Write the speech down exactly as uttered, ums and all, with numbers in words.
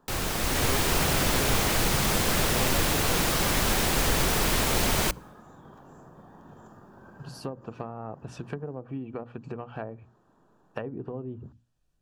بالظبط. ف بس الفكرة مفيش بقى في الدماغ حاجة، لعيب إيطالي